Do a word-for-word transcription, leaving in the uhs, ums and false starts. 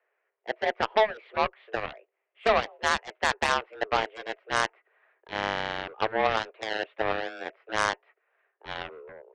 It's, it's a holy smoke story. Sure, it's not, it's not balancing the budget. It's not um, a war on terror story. It's not um,